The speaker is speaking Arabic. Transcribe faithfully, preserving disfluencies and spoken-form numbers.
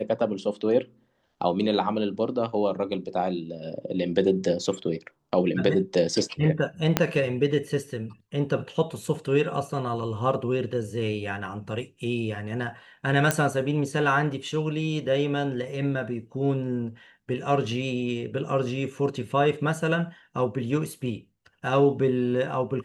كتب السوفت وير او مين اللي عمل البورده هو الراجل بتاع الامبيدد سوفت وير او الامبيدد سيستم. انت انت كامبيدد سيستم انت بتحط السوفت وير اصلا على الهاردوير ده ازاي؟ يعني عن طريق ايه؟ يعني انا انا مثلا على سبيل المثال عندي في شغلي دايما لا اما بيكون بالار جي بالار جي خمسة وأربعين مثلا، او باليو اس بي، او بال او بال